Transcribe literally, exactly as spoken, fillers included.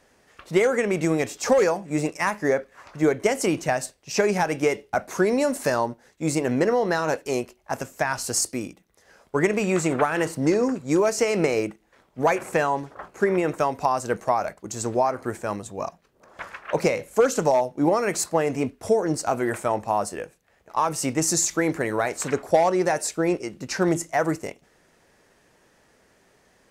Today we're going to be doing a tutorial using AccuRip to do a density test to show you how to get a premium film using a minimal amount of ink at the fastest speed. We're going to be using Ryona's new U S A made Write Film Premium Film Positive product, which is a waterproof film as well. Okay, first of all, we want to explain the importance of your film positive. Now, obviously, this is screen printing, right? So the quality of that screen, it determines everything.